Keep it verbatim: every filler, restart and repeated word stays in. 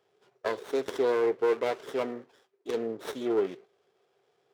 of sexual reproduction in seaweed.